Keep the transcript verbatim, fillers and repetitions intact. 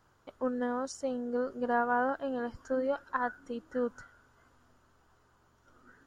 Un nuevo single grabado en el estudio Attitude.